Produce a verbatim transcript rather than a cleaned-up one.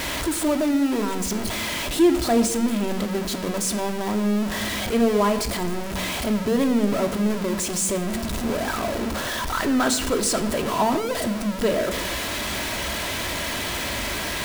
Before they realized it, he had placed in the hand of each of them a small volume in a white cover, and bidding them open their books, he said, "Well, I must put something on there."